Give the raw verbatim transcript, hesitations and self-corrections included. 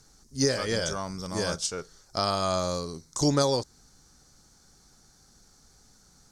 Yeah, yeah. Drums and all yeah. that shit. Uh, Cool Mellow.